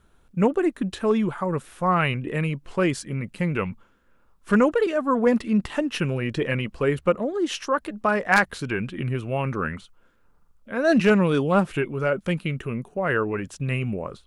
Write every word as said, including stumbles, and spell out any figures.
Nobody could tell you how to find any place in the kingdom, for nobody ever went intentionally to any place, but only struck it by accident in his wanderings, and then generally left it without thinking to inquire what its name was.